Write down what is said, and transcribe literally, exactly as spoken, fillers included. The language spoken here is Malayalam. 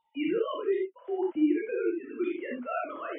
ഇത് അവരെ എന്ന് വിളിക്കാൻ കാരണമായി.